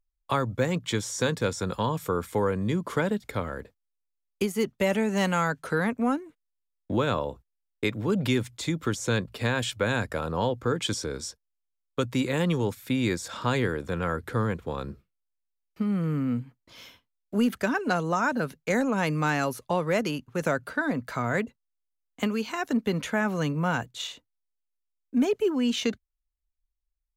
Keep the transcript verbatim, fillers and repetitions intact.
Our bank just sent us an offer for a new credit card. Is it better than our current one? Well, it would give two percent cash back on all purchases, but the annual fee is higher than our current one. Hmm. We've gotten a lot of airline miles already with our current card, and we haven't been traveling much. Maybe we should